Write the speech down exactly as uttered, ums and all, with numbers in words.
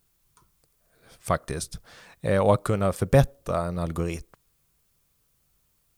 Faktiskt. Och att kunna förbättra en algoritm